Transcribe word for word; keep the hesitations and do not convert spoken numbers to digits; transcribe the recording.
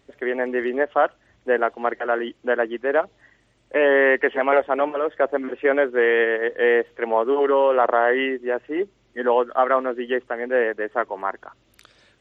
que vienen de Binefar, de la comarca de la Llitera, eh, que se llaman Los Anómalos, que hacen versiones de eh, Extremoduro, La Raíz y así, y luego habrá unos D Js también de, de esa comarca.